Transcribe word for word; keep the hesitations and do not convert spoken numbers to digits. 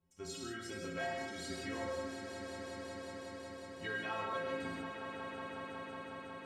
The screws in the back to secure. You're now ready.